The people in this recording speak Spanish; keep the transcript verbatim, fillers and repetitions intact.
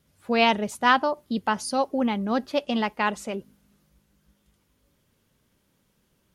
Fue arrestado y pasó una noche en la cárcel.